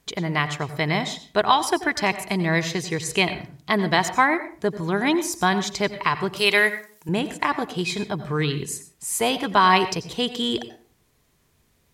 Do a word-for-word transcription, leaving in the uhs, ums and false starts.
and a natural finish, but also protects and nourishes your skin. And the best part? The blurring sponge tip applicator makes application a breeze. Say goodbye to cakey,